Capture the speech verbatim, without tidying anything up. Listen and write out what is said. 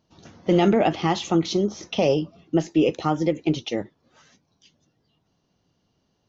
The number of hash functions, k, must be a positive integer.